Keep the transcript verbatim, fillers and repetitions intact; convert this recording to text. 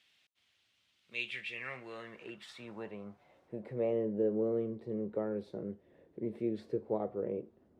Major General William H C Whiting, who commanded the Wilmington garrison, refused to cooperate.